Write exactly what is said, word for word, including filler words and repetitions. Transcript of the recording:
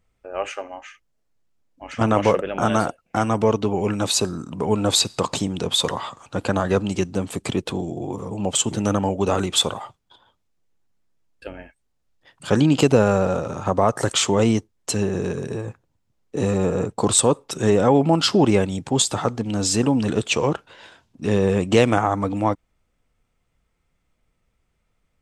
عشرة من عشرة. عشرة من انا عشرة بر... بلا انا منازع. انا برضو بقول نفس ال... بقول نفس التقييم ده بصراحة. انا كان عجبني جدا فكرته و- ومبسوط ان انا موجود عليه بصراحة. تمام. خليني كده هبعت لك شوية آه، آه، كورسات آه، او منشور، يعني بوست حد منزله من الاتش ار، جامع مجموعة